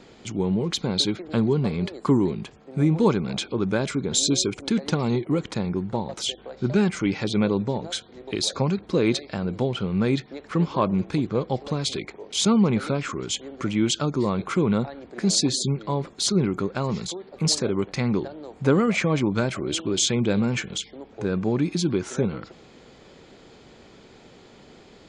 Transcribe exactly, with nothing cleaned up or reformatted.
were more expensive and were named Korund. The embodiment of the battery consists of two tiny rectangle baths. The battery has a metal box. Its contact plate and the bottom are made from hardened paper or plastic. Some manufacturers produce alkaline Krona consisting of cylindrical elements instead of rectangle. There are rechargeable batteries with the same dimensions. Their body is a bit thinner.